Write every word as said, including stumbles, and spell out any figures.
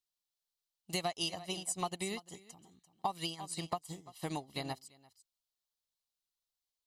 Det var Edvin som hade bjudit dit honom, av ren sympati förmodligen efter.